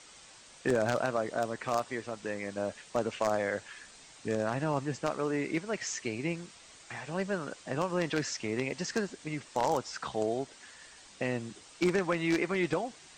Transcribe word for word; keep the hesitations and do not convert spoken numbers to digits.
Yeah, have, have like have a coffee or something and uh, by the fire. Yeah, I know. I'm just not really even like skating. I don't even I don't really enjoy skating. It just because when you fall, it's cold, and even when you even when you don't